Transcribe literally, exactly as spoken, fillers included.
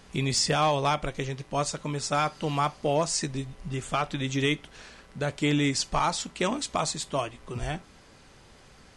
inicial lá para que a gente possa começar a tomar posse de, de fato e de direito daquele espaço, que é um espaço histórico, né?